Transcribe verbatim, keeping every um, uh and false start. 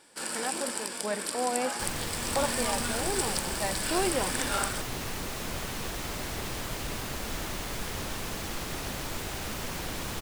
Porque el cuerpo es propiedad de uno, o sea, es tuyo.